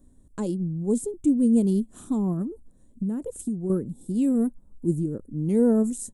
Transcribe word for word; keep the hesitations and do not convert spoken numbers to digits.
I wasn't doing any harm. Not if you weren't here with your nerves.